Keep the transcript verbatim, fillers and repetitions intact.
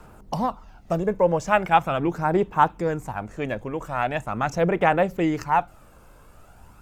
อ๋อตอนนี้เป็นโปรโมชั่นครับสำหรับลูกค้าที่พักเกินสามคืนอย่างคุณลูกค้าเนี่ยสามารถใช้บริการได้ฟรีครับ